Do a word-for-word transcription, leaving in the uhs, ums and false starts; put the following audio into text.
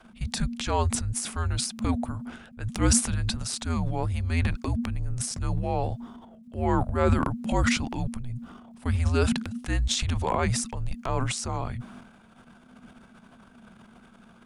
He took Johnson's furnace poker and thrust it into the stove while he made an opening in the snow wall, or rather a partial opening, for he left a thin sheet of ice on the outer side.